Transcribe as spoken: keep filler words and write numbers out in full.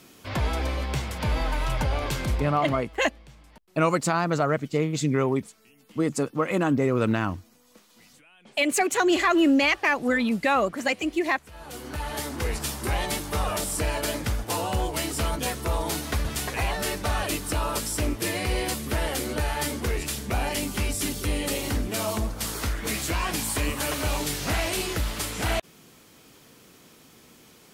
You know, like, and over time, as our reputation grew, we we to, we're inundated with them now. And so, tell me how you map out where you go, because I think you have. twenty-four seven, always on their phone. Everybody talks in different language, but in case you didn't know, we try to say hello. Hey, hey.